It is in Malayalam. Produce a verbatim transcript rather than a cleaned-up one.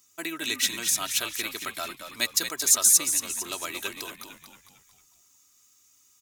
പരിപാടിയുടെ ലക്ഷ്യങ്ങൾ സാക്ഷാത്കരിക്കപ്പെട്ടാൽ മെച്ചപ്പെട്ട സസ്യ ഇനങ്ങൾക്കുള്ള വഴികൾ തുറക്കും.